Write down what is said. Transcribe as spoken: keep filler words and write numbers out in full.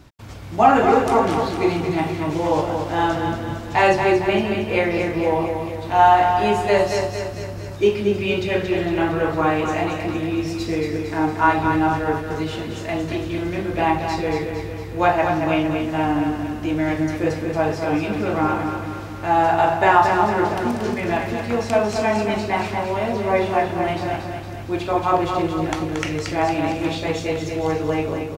One of the real problems with international law, um, as with many areas of law, uh, is that it can be interpreted in a number of ways, and it can be used to um, argue a number of positions. And if you remember back to what happened when, when um, the Americans first proposed going into Iran, uh, about a number of people, there've been about fifty or so Australian international lawyers wrote an open letter which got published in, I think it was the Australian, in which they said this war is illegal.